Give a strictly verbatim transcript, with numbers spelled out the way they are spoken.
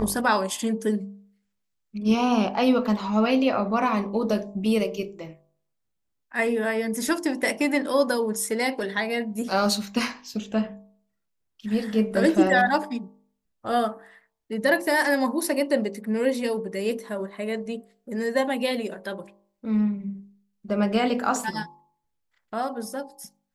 وسبعة وعشرين طن. ياه، ايوه، كان حوالي عبارة عن أوضة كبيرة جدا. ايوه ايوه، انت شفت بالتأكيد الأوضة والسلاك والحاجات دي. اه، شفتها شفتها. كبير طب جدا انت فعلا. تعرفي، اه، لدرجة ان انا مهووسة جدا بالتكنولوجيا وبدايتها والحاجات دي، لان ده مجالي يعتبر. امم ده مجالك اصلا؟ اه بالظبط.